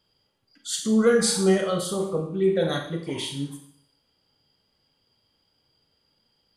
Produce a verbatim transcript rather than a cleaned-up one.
Students may also complete an application